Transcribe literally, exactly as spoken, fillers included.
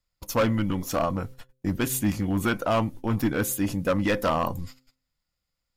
zwei Mündungsarme, den westlichen Rosette-Arm und den östlichen Damietta-Arm.